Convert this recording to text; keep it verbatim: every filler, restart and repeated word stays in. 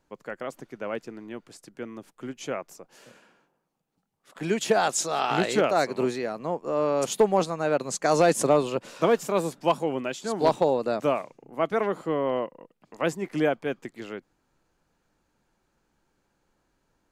Вот как раз-таки давайте на нее постепенно включаться. Включаться. Включаться. Итак, друзья, ну, э, что можно, наверное, сказать сразу же? Давайте сразу с плохого начнем. С плохого, да. Да. Во-первых, э, возникли опять-таки же